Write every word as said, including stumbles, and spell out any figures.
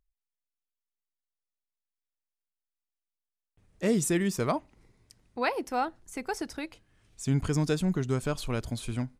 Hey, salut, ça va ? Ouais, et toi ? C'est quoi ce truc ? C'est une présentation que je dois faire sur la transfusion.